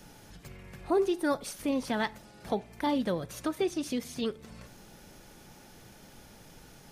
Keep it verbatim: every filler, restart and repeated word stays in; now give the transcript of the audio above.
本日の出演者は北海道千歳市出身